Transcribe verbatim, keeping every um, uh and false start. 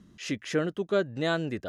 शिक्षण तुका ज्ञान दिता.